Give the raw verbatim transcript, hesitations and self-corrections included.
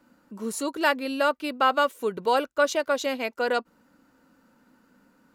घुसूंक लागिल्लो की बाबा फुटबॉल कशें कशें हें करप